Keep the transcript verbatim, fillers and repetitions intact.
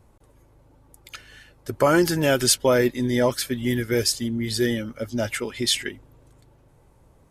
The bones are now displayed in the Oxford University Museum of Natural History.